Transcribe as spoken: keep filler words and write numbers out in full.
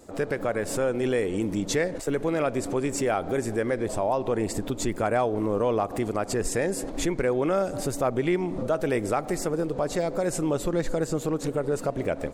Pe care să ni le indice, să le punem la dispoziția Gărzii de Mediu sau altor instituții care au un rol activ în acest sens și împreună să stabilim datele exacte și să vedem după aceea care sunt măsurile și care sunt soluțiile care trebuie aplicate.